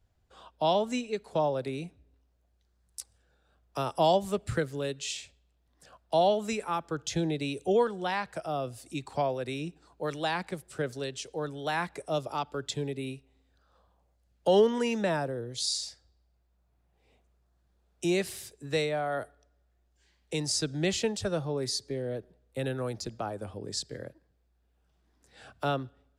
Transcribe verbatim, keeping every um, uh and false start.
all the equality, uh, all the privilege, all the opportunity or lack of equality or lack of privilege or lack of opportunity only matters if they are in submission to the Holy Spirit and anointed by the Holy Spirit. Um,